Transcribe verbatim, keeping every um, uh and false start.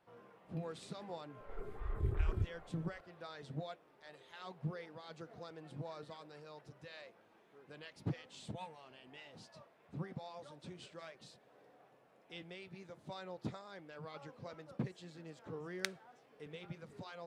for someone out there to recognize what and how great Roger Clemens was on the hill today. The next pitch swung on and missed. Three balls and two strikes. It may be the final time that Roger Clemens pitches in his career. It may be the final